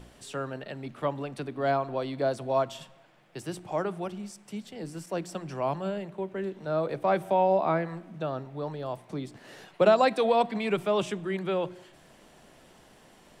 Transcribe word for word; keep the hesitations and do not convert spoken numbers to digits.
sermon and me crumbling to the ground while you guys watch. Is this part of what he's teaching? Is this like some drama incorporated? No, if I fall, I'm done. Wheel me off, please. But I'd like to welcome you to Fellowship Greenville.